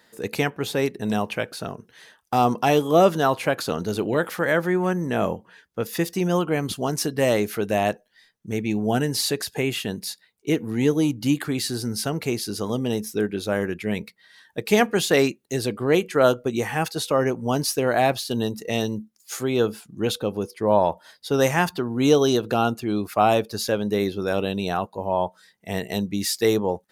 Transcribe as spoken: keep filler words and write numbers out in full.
acamprosate and naltrexone. Um, I love naltrexone. Does it work for everyone? No. But fifty milligrams once a day for that, maybe one in six patients, it really decreases, in some cases, eliminates their desire to drink. Acamprosate is a great drug, but you have to start it once they're abstinent and free of risk of withdrawal. So they have to really have gone through five to seven days without any alcohol and, and be stable.